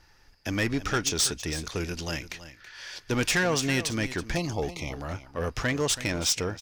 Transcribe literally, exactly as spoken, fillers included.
and may be purchased at the included link. The materials needed to make your pinhole camera are a Pringles canister,